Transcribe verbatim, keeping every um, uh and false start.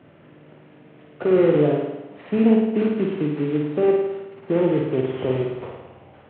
келла фильм тысяча девятьсот семьдесят шесть